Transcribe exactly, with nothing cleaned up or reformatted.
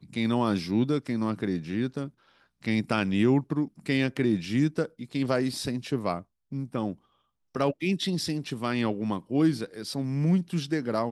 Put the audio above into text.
quem não ajuda, quem não acredita, quem está neutro, quem acredita e quem vai incentivar. Então, para alguém te incentivar em alguma coisa, eh, são muitos degraus.